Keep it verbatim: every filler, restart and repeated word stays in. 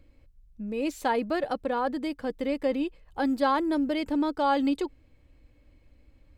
में साइबर अपराध दे खतरे करी अनजान नंबरें थमां काल निं चुक्क ।